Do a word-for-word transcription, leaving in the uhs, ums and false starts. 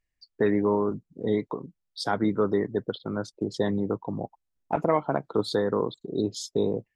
te digo, he co- sabido de, de personas que se han ido como a trabajar a cruceros, este,